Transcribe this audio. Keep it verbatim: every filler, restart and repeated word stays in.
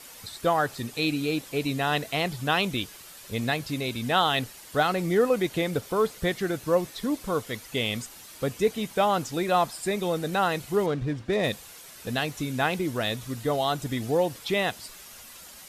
starts in eighty-eight, eighty-nine, and ninety. In nineteen eighty-nine, Browning nearly became the first pitcher to throw two perfect games, but Dickie Thon's leadoff single in the ninth ruined his bid. The nineteen ninety Reds would go on to be world champs.